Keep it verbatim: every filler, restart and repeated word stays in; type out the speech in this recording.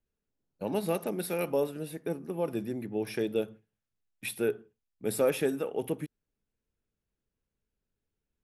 Ama zaten mesela bazı mesleklerde de var dediğim gibi o şeyde işte mesela şeyde otopilot